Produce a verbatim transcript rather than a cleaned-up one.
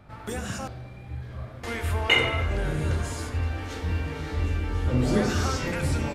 We're